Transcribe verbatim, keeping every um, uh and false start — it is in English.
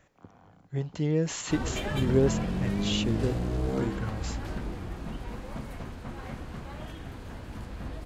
Winterian seats, mirrors and shaded playgrounds.